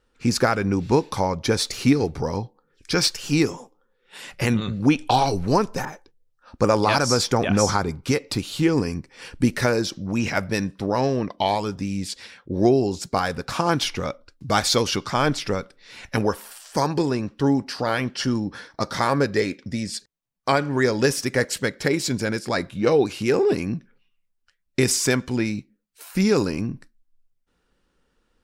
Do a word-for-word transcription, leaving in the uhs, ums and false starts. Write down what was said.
He's got a new book called Just Heal, bro. Just heal. And mm-hmm. we all want that. But a lot yes, of us don't yes. know how to get to healing because we have been thrown all of these rules by the construct, by social construct, and we're fumbling through trying to accommodate these unrealistic expectations. And it's like, yo, healing is simply feeling